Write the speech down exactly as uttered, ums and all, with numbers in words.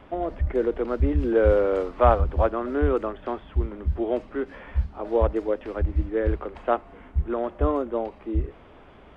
Que l'automobile euh, va droit dans le mur, dans le sens où nous ne pourrons plus avoir des voitures individuelles comme ça longtemps. Donc